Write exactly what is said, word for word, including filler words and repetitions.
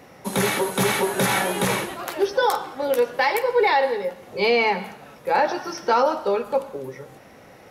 Ну что, вы уже стали популярными? Не, кажется, стало только хуже.